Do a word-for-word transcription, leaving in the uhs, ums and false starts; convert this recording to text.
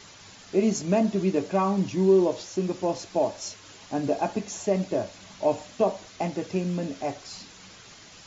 It is meant to be the crown jewel of Singapore sports and the epic centre of top entertainment acts.